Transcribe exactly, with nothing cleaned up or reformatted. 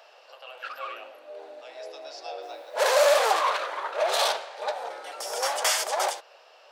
No i jest to też nowy zakręt.